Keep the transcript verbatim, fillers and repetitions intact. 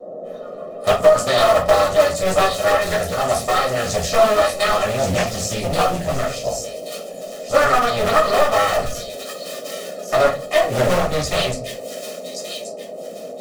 But first, they are apologize to his alternative on the five minutes of show right now, and he'll get to see one commercial. Sir, how about you have low balls? Are there any of these games?